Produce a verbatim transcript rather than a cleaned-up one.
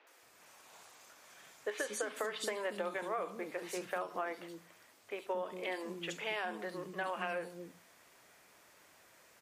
This is the first thing that Dogen wrote because he felt like people in Japan didn't know how to